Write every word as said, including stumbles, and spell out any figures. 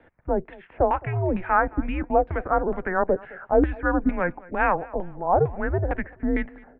like, shockingly high for me. Lots of us, I don't remember what they are, but I just remember being like, wow, a lot of women have experienced